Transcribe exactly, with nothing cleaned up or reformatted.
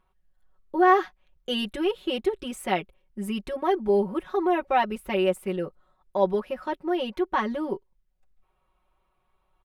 ৱাহ! এইটোৱেই সেইটো টি ছাৰ্ট যিটো মই বহুত সময়ৰ পৰা বিচাৰি আছিলোঁ। অৱশেষত মই এইটো পালোঁ।